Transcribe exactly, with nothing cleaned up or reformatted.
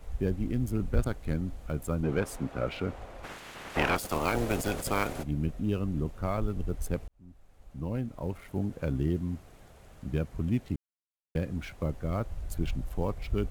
Wer die Insel besser kennt als seine Westentasche, die Restaurantbesitzer, die mit ihren lokalen Rezepten neuen Aufschwung erleben, der Politiker, der im Spagat zwischen Fortschritt